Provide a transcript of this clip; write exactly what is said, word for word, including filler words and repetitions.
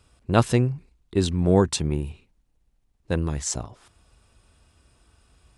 Nothing is more to me than myself.